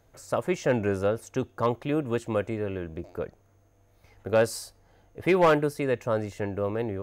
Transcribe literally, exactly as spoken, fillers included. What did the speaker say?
sufficient results to conclude which material will be good, because if you want to see the transition domain, you